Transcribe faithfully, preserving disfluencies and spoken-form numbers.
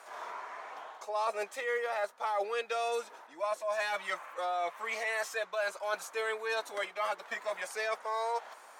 Cloth interior, has power windows. You also have your uh, free handset buttons on the steering wheel to where you don't have to pick up your cell phone.